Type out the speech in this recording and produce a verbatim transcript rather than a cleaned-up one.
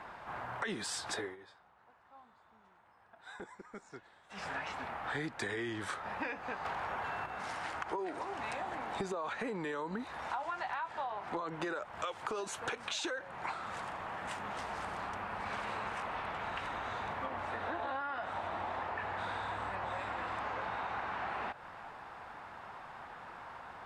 Are you serious? Hey Dave. Oh, oh, he's all, hey Naomi. I want an apple. Want to get an up close picture?